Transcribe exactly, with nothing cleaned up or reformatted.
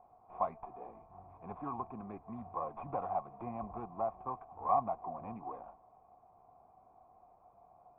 fight today. And if you're looking to make me budge, you better have a damn good left hook, or I'm not going anywhere.